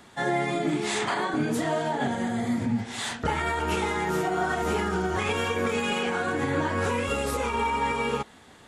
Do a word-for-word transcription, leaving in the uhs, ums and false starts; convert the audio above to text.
I'm done. Back and forth, you leave me on. Am I crazy?